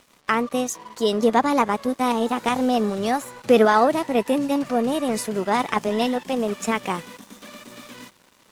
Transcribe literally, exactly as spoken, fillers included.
Antes, quien llevaba la batuta era Carmen Muñoz, pero ahora pretenden poner en su lugar a Penélope Menchaca.